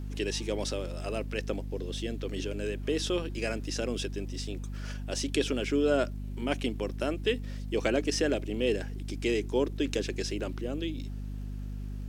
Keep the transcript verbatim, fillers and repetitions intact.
quiere decir que vamos a, a dar préstamos por doscientos millones de pesos y garantizar un setenta y cinco. Así que es una ayuda más que importante y ojalá que sea la primera y que quede corto y que haya que seguir ampliando y